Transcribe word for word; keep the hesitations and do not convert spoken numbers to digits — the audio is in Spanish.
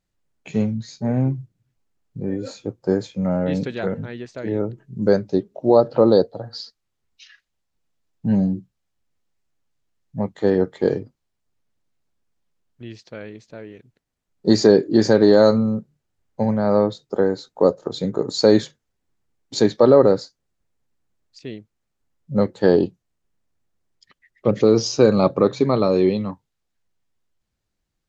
quince, diecisiete, diecinueve, Listo, ya, veinte, ahí ya está bien. veintidós, veinticuatro letras. Mm, ok, ok. Listo, ahí está bien. Y, se, y serían una, dos, tres, cuatro, cinco, seis, seis palabras. Sí, Ok. Entonces en la próxima la adivino.